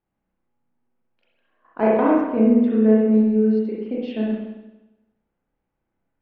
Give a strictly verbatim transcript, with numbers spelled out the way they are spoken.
I asked him to let me use the kitchen.